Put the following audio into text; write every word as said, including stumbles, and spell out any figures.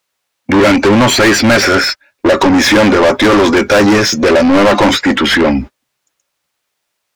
Durante unos seis meses, la comisión debatió los detalles de la nueva Constitución.